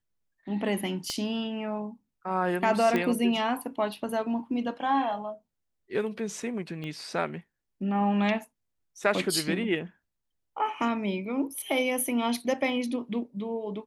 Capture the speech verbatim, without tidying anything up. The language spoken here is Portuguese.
Um presentinho. Ah, eu Você não adora sei, eu não pensei, cozinhar, você pode fazer alguma comida pra ela. eu não pensei muito nisso, sabe? Não, né? Você acha que eu Rotina. deveria? Ah, amigo, eu não sei, assim, eu acho que depende do, do, do, do